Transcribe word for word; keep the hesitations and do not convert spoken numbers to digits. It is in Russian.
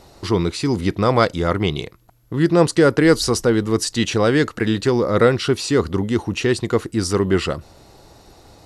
вооруженных сил Вьетнама и Армении. Вьетнамский отряд в составе двадцати человек прилетел раньше всех других участников из-за рубежа.